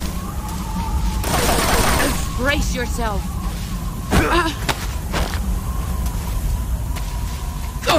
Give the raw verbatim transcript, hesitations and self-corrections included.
Brace yourself. Uh. Uh.